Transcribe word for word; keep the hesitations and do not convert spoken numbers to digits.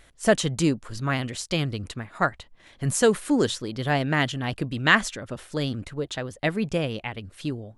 Such a dupe was my understanding to my heart, and so foolishly did I imagine I could be master of a flame to which I was every day adding fuel.